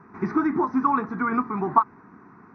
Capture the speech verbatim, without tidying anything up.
It's because he puts his all into doing nothing but back.